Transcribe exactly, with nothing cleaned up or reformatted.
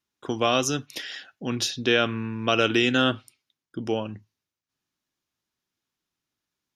Covase und der Maddalena, geboren.